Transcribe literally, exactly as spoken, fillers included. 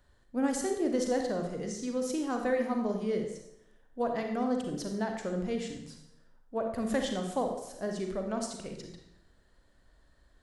When I send you this letter of his, you will see how very humble he is, what acknowledgments of natural impatience, what confession of faults, as you prognosticated.